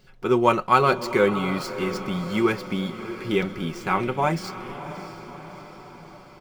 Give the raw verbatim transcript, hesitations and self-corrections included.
But the one I like to go and use is the U S B P M P sound device.